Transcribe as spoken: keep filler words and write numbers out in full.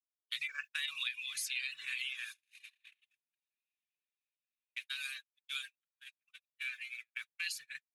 Jadi rasanya mau emosi aja, iya. Kita tujuan dari refresh ya.